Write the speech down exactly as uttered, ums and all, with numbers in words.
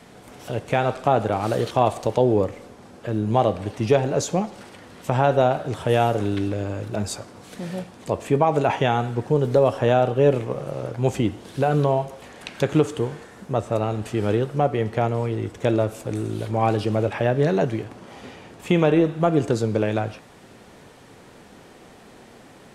كانت قادرة على إيقاف تطور المرض باتجاه الأسوأ، فهذا الخيار الأنسب. طب في بعض الأحيان بكون الدواء خيار غير مفيد، لأنه تكلفته مثلا في مريض ما بإمكانه يتكلف المعالجة مدى الحياة بها الأدوية، في مريض ما بيلتزم بالعلاج،